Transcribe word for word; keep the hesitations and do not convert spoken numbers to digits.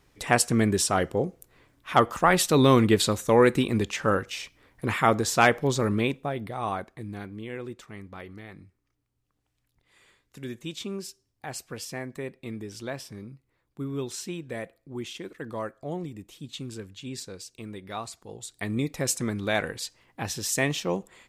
Testament disciple, how Christ alone gives authority in the church, and how disciples are made by God and not merely trained by men. Through the teachings as presented in this lesson, we will see that we should regard only the teachings of Jesus in the Gospels and New Testament letters as essential